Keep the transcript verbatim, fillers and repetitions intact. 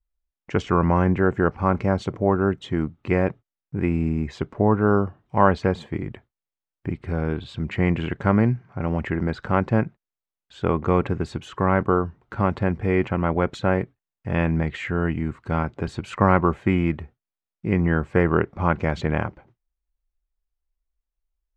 Just a reminder, if you're a podcast supporter, to get the supporter R S S feed, because some changes are coming. I don't want you to miss content. So go to the subscriber content page on my website and make sure you've got the subscriber feed in your favorite podcasting app.